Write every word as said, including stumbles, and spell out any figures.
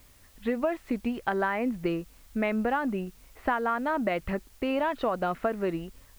river city alliance ਦੇ ਮੈਂਬਰਾਂ ਦੀ ਸਾਲਾਨਾ ਬੈਠਕ ਤੇਰਾਂ ਚੌਦਾਂ ਫਰਵਰੀ